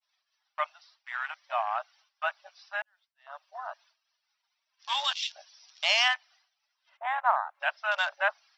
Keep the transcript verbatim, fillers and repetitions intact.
from the Spirit of God, but considers them what? Foolishness. And cannot. That's, a, that's